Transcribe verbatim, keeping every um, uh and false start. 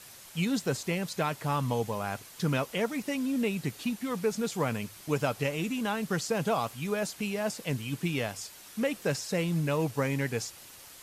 Use the Stamps dot com mobile app to mail everything you need to keep your business running with up to eighty-nine percent off U S P S and U P S. Make the same no-brainer decision.